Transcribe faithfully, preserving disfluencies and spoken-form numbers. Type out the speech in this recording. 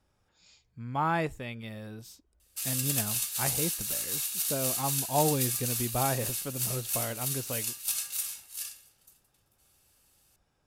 My thing is, and you know, I hate the Bears, so I'm always going to be biased for the most part. I'm just like,